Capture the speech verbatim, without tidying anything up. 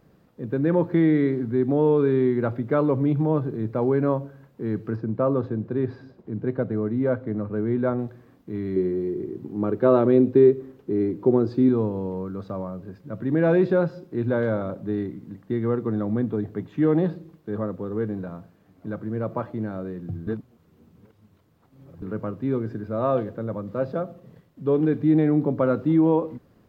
Entendemos que de modo de graficar los mismos está bueno eh, presentarlos en tres, en tres categorías que nos revelan eh, marcadamente eh, cómo han sido los avances. La primera de ellas es la de, tiene que ver con el aumento de inspecciones. Ustedes van a poder ver en la, en la primera página del, del, del repartido que se les ha dado y que está en la pantalla, donde tienen un comparativo